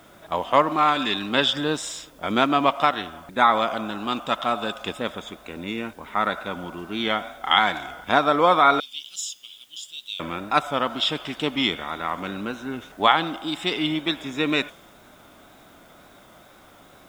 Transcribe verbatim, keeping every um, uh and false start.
أو حرمة للمجلس أمام مقره، دعوى أن المنطقة ذات كثافة سكانية وحركة مرورية عالية. هذا الوضع الذي أصبح مستداما أثر بشكل كبير على عمل المجلس وعن إيفائه بالتزاماته.